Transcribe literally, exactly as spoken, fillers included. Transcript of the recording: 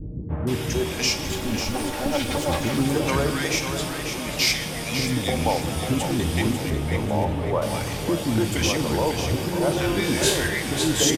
New transmission. Generations. A long way. Fishing globally.